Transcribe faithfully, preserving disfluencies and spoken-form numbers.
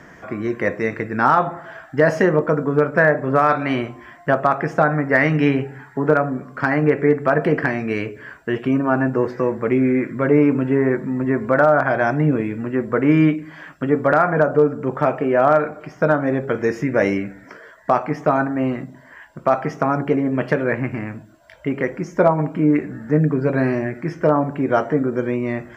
कि ये कहते हैं कि जनाब जैसे वक्त गुजरता है गुजार लें, या पाकिस्तान में जाएंगे उधर हम खाएंगे, पेट भर के खाएंगे। तो यकीन माने दोस्तों, बड़ी बड़ी मुझे मुझे बड़ा हैरानी हुई, मुझे बड़ी मुझे बड़ा मेरा दिल दुखा कि यार किस तरह मेरे परदेसी भाई पाकिस्तान में पाकिस्तान के लिए मचल रहे हैं, ठीक है, किस तरह उनकी दिन गुजर रहे हैं, किस तरह उनकी रातें गुजर रही हैं।